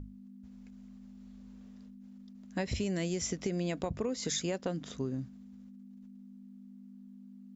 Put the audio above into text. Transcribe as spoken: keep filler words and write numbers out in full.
афина если ты меня попросишь я танцую